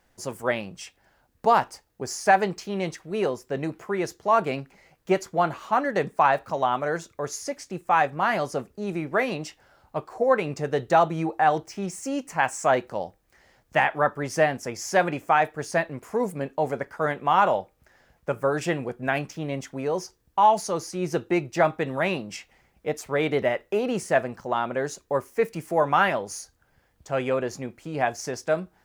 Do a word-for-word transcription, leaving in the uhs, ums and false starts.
of range. But with seventeen inch wheels, the new Prius plug-in gets one hundred five kilometers or sixty-five miles of E V range according to the W L T C test cycle. That represents a seventy-five percent improvement over the current model. The version with nineteen inch wheels also sees a big jump in range. It's rated at eighty-seven kilometers or fifty-four miles. Toyota's new P HEV system